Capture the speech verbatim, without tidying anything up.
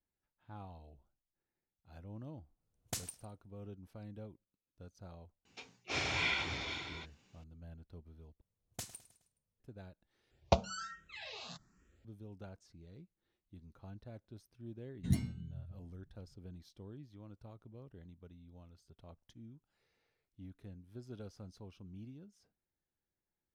How? I don't know. Let's talk about it and find out. That's how here on the Manitobaville. To that, manitobaville dot c a. You can contact us through there. You can uh, alert us of any stories you want to talk about or anybody you want us to talk to. You can visit us on social medias.